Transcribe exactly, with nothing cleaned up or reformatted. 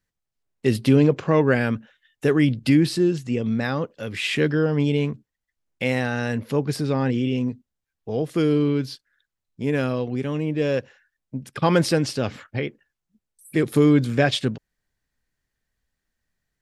is doing a program that reduces the amount of sugar I'm eating and focuses on eating whole foods. You know, we don't need to common sense stuff, right? Foods, vegetables.